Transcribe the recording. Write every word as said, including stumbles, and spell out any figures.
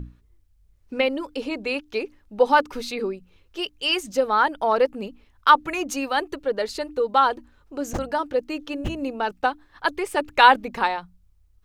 ਮੈਨੂੰ ਇਹ ਦੇਖ ਕੇ ਬਹੁਤ ਖੁਸ਼ੀ ਹੋਈ ਕੀ ਇਸ ਜਵਾਨ ਔਰਤ ਨੇ ਆਪਣੇ ਜੀਵੰਤ ਪ੍ਰਦਰਸ਼ਨ ਤੋਂ ਬਾਅਦ ਬਜ਼ੁਰਗਾਂ ਪ੍ਰਤੀ ਕਿੰਨੀ ਨਿਮਰਤਾ ਅਤੇ ਸਤਿਕਾਰ ਦਿਖਾਇਆ।